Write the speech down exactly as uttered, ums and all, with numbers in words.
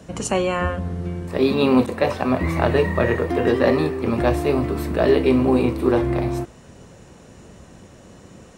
Itu sayang. Saya ingin mengucapkan selamat bersara kepada Doktor Razani. Terima kasih untuk segala ilmu yang dicurahkan.